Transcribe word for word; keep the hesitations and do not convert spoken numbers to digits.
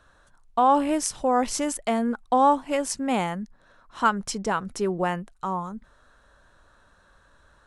All his horses and all his men, Humpty Dumpty went on.